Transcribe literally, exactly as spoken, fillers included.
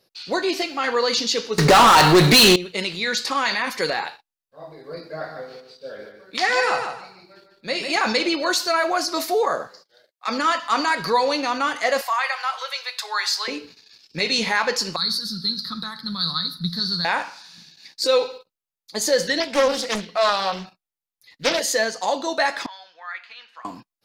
Where do you think my relationship with God would be in a year's time after that? Probably right back where it started. Yeah. Maybe, yeah, maybe worse than I was before. I'm not, I'm not growing. I'm not edified. I'm not living victoriously. Maybe habits and vices and things come back into my life because of that. So it says, then it goes and um, then it says, I'll go back home where I came from.